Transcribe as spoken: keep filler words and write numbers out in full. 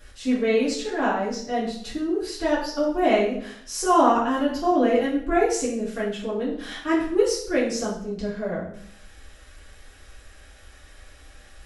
She raised her eyes, and two steps away saw Anatole embracing the Frenchwoman and whispering something to her.